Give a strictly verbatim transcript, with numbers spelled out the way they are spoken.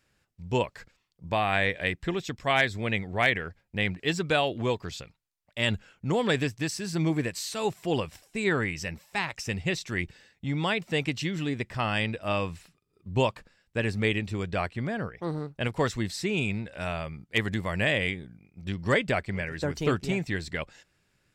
book by a Pulitzer Prize-winning writer named Isabel Wilkerson. And normally this, this is a movie that's so full of theories and facts and history, you might think it's usually the kind of book that is made into a documentary. Mm-hmm. And, of course, we've seen um, Ava DuVernay do great documentaries thirteenth, with thirteenth yeah. years ago.